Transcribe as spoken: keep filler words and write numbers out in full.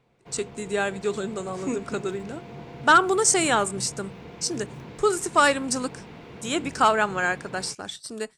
çektiği diğer videolarından anladığım kadarıyla. Ben buna şey yazmıştım. Şimdi pozitif ayrımcılık diye bir kavram var arkadaşlar. Şimdi